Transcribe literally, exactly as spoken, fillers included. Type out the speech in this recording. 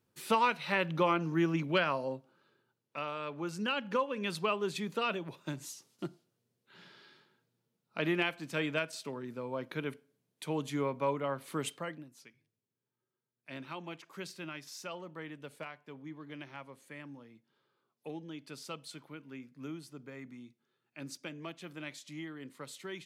thought had gone really well uh, was not going as well as you thought it was. I didn't have to tell you that story, though. I could have told you about our first pregnancy and how much Krista and I celebrated the fact that we were going to have a family, only to subsequently lose the baby and spend much of the next year in frustration